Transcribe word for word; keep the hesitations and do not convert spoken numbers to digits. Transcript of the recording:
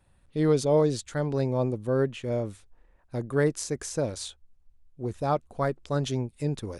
He was always trembling on the verge of a great success without quite plunging into it.